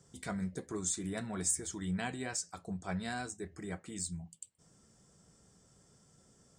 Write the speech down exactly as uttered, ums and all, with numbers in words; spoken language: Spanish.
Únicamente producirían molestias urinarias acompañadas de priapismo.